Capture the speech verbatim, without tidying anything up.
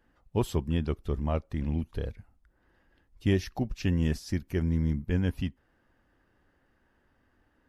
osobne doktor Martin Luther. Tiež kupčenie s cirkevnými benefitmi